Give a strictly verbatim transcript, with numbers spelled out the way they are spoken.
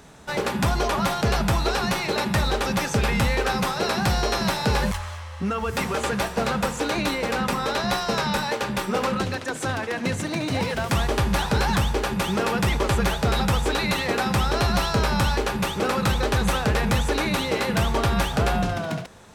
नव दिवस गटाला बसली येडा माय, नव रंगाच्या साड्या नेसली येडा माय, नव दिवस गटाला बसली येडा माय, नव रंगाच्या साड्या नेसली येडा माय.